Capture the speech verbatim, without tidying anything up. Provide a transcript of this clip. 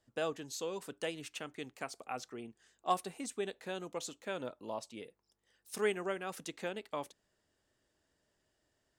Belgian soil for Danish champion Kasper Asgreen after his win at Colonel Brussels Kerner last year. Three in a row now for De Koninck after